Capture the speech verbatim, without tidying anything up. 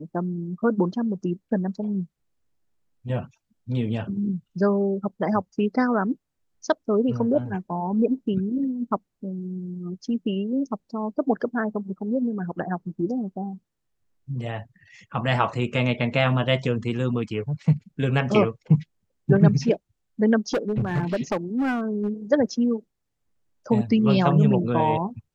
tầm hơn bốn trăm một tí, gần năm trăm nghìn. Nhờ, nhiều nhờ. Ừ. Giờ học đại học phí cao lắm. Sắp tới thì Ừ, không biết ừ. là có miễn phí học, ừ, chi phí học cho cấp một cấp hai không thì không biết, nhưng mà học đại học thì phí rất là cao. Dạ. Học đại học thì càng ngày càng cao mà ra trường thì lương mười triệu, lương năm Ờ, triệu. lương năm triệu. Lương năm triệu nhưng mà vẫn sống ờ, rất là chill. Thôi Dạ. tuy Vẫn nghèo sống như nhưng một mình người có